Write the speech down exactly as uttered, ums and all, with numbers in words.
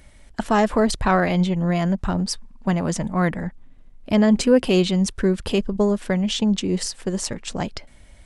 A five horsepower engine ran the pumps when it was in order, and on two occasions proved capable of furnishing juice for the Searchlight.